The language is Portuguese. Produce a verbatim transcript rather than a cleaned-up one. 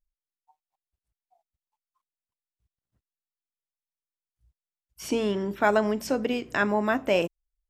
Sim, fala muito sobre amor materno.